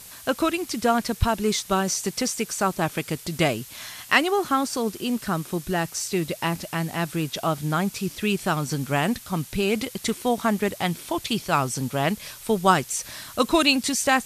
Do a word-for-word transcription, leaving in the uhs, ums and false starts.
According to data published by Statistics South Africa today, annual household income for blacks stood at an average of ninety-three thousand rand compared to four hundred forty thousand rand for whites. According to Stats